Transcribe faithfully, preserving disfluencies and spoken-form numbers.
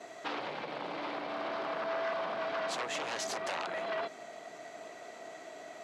So she has to die.